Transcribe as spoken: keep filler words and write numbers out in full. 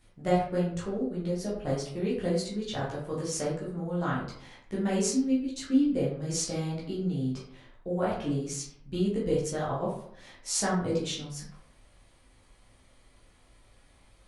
that when tall windows are placed very close to each other for the sake of more light, the masonry between them may stand in need, or at least be the better of, some additional support.